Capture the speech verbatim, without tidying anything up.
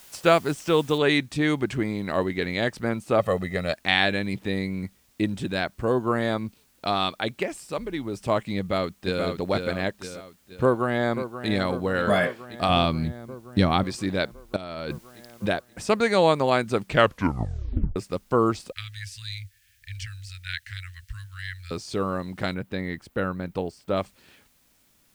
stuff is still delayed too, between are we getting X-Men stuff? Are we going to add anything into that program? Um, I guess somebody was talking about the, about the Weapon the, X the, the program, program, you know, where, right. um, program, you know, obviously that, uh, that something along the lines of Captain was the first, obviously, in terms of that kind of a program, the serum kind of thing, experimental stuff.